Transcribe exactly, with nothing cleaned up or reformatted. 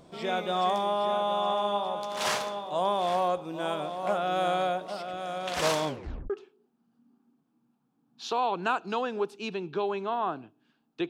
Saul, not knowing what's even going on,